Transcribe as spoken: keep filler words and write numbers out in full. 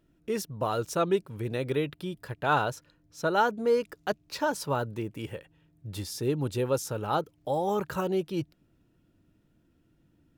इस balsamic vinaigrette की खटास सलाद में एक अच्छा स्वाद देती है जिससे मुझे वह सलाद और खाने की